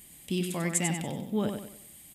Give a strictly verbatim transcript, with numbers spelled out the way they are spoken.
V for example, would.